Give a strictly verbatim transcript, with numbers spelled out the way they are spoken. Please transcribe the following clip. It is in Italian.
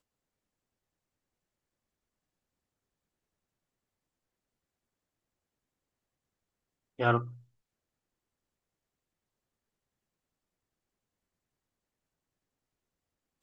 Chiaro.